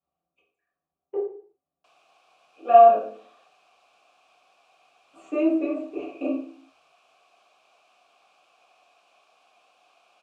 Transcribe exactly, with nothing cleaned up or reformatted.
Claro. Sí, sí, sí.